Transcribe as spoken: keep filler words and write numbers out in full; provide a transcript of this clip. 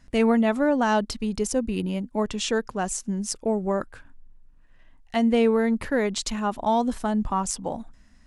They were never allowed to be disobedient or to shirk lessons or work, and they were encouraged to have all the fun possible.